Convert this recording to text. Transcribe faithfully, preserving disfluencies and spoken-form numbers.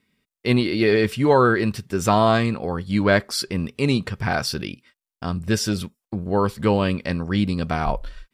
any if you are into design or U X in any capacity, um, this is worth going and reading about.